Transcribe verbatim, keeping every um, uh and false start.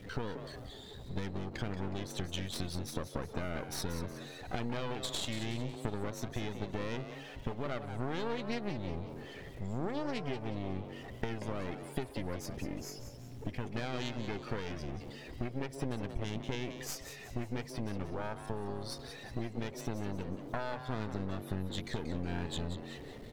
cook, they will kind of release their juices and stuff like that. So I know it's cheating for the recipe of the day, but what I've really given you, really given you, is like fifty recipes. Because now you can go crazy. We've mixed them into pancakes, we've mixed them into waffles, we've mixed them into all kinds of muffins you couldn't imagine.